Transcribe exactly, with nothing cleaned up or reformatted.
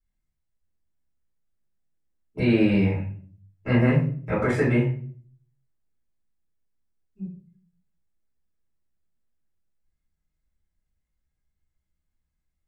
E. Uhum, eu percebi.